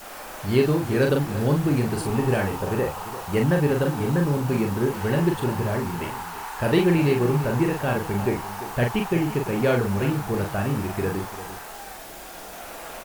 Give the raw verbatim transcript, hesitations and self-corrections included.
ஏதோ விரதம் நோன்பு என்று சொல்லுகிறாளே தவிர என்ன விரதம் என்ன நோன்பு என்று விளங்கச் சொல்கிறாள் இல்லை. கதைகளிலே வரும் தந்திரக்கார பெண்கள் தட்டி கழிக்க கையாளும் முறையைப் போலத்தானே இருக்கிறது.